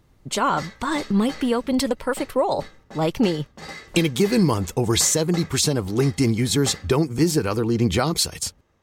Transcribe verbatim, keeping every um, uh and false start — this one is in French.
job, but might be open to the perfect role, like me. In a given month, over seventy percent of LinkedIn users don't visit other leading job sites.